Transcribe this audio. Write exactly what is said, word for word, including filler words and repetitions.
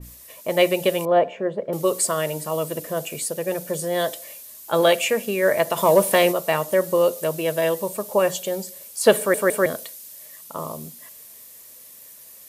And they've been giving lectures and book signings all over the country. So they're going to present a lecture here at the Hall of Fame about their book. They'll be available for questions. It's a free, free event. Um,